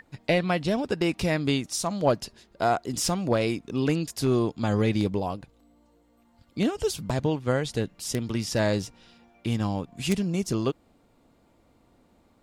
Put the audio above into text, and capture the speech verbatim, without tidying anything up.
And my gem of the day can be somewhat, uh, in some way, linked to my radio blog. You know this Bible verse that simply says, you know, you don't need to look